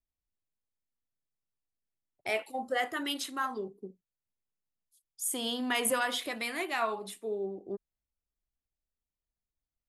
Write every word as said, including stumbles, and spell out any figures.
É completamente maluco. Sim, mas eu acho que é bem legal. Tipo,